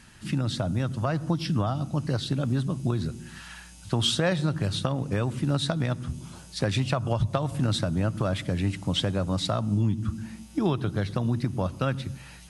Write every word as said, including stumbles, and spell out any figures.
financiamento vai continuar acontecendo a mesma coisa. Então, o cerne da questão é o financiamento. Se a gente abortar o financiamento, acho que a gente consegue avançar muito. E outra questão muito importante